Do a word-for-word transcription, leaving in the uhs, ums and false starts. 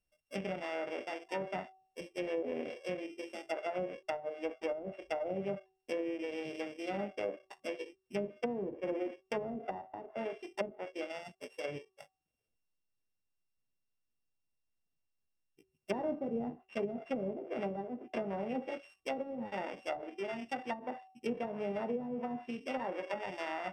entrenador de tal cosa, este, el que se encarga de los cuidados de cabello, eh, los dientes, eh, de todo, pero de toda cada parte de tu cuerpo tiene un especialista. Claro, sería, sería chévere que no ganas promovidas, pero ya hicieran esa plata y también haría algo así, pero algo como más